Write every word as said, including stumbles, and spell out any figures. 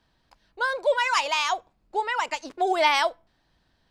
มึงกูไม่ไหวแล้วกูไม่ไหวกับอีปุยแล้ว